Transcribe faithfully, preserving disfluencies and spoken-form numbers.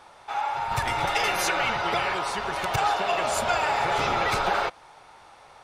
Insane. Superstar is focused.